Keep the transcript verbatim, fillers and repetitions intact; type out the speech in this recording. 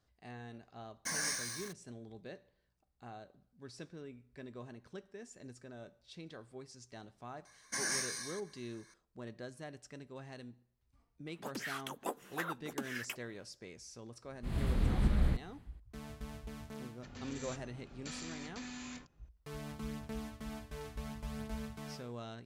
and uh, play with our unison a little bit, uh, we're simply going to go ahead and click this, and it's going to change our voices down to five. But what it will do when it does that, it's going to go ahead and make our sound a little bit bigger in the stereo space. So let's go ahead and hear what it sounds like right now. I'm going to go ahead and hit unison right now. So uh,